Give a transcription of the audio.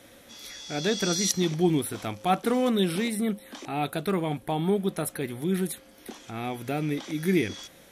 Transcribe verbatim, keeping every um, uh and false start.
дает различные бонусы, там патроны, жизни, которые вам помогут, так сказать, выжить в данной игре.